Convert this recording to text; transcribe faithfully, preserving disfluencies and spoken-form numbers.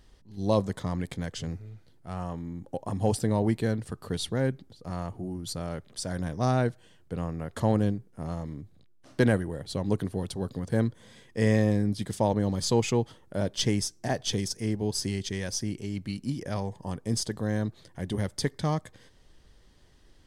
Love the Comedy Connection. Mm-hmm. Um, I'm hosting all weekend for Chris Red, uh, who's uh, Saturday Night Live, been on uh, Conan, um, been everywhere. So I'm looking forward to working with him. And you can follow me on my social, uh, Chase at Chase Abel, C H A S E A B E L on Instagram. I do have TikTok.